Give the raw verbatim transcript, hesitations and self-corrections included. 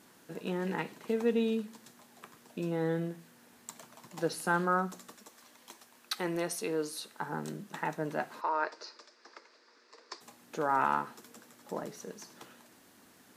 an activity in the summer, and this is um, happens at hot, dry places.